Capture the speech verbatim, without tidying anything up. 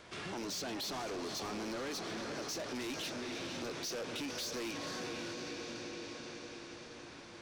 on the same side all the time, then there is a technique that uh, keeps the